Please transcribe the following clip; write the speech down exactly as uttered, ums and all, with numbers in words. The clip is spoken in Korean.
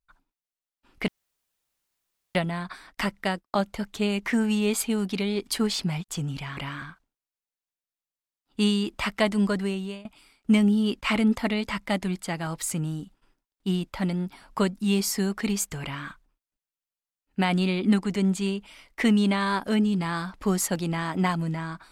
그러나 각각 어떻게 그 위에 세우기를 조심할지니라. 이 닦아둔 것 외에 능히 다른 터를 닦아둘 자가 없으니 이 터는 곧 예수 그리스도라. 만일 누구든지 금이나 은이나 보석이나 나무나